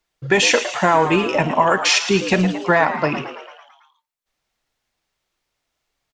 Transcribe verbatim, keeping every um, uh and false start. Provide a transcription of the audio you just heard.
Bishop Proudie and Archdeacon Grantly.